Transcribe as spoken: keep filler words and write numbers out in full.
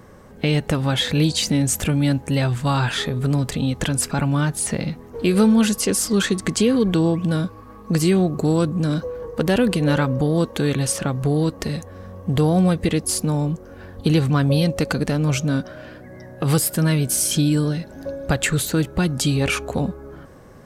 Это ваш личный инструмент для вашей внутренней трансформации, и вы можете слушать где удобно, где угодно, по дороге на работу или с работы, дома перед сном, или в моменты, когда нужно восстановить силы, почувствовать поддержку.